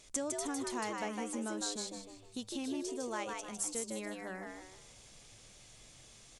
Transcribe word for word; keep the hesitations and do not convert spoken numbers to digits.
Still tongue-tied by his emotion, he came into the light and stood near her.